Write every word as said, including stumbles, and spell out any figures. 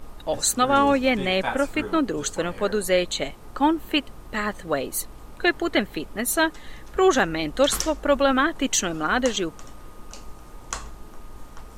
Osnovao je neprofitno društveno poduzeće Confit Pathways, koje putem fitnessa pruža mentorstvo problematičnoj mladeži u